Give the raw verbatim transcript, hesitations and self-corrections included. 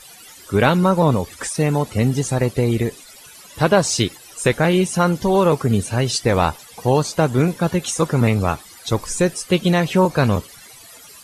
グランマ号の複製も展示されている。ただし、世界遺産登録に際しては、こうした文化的側面は直接的な評価の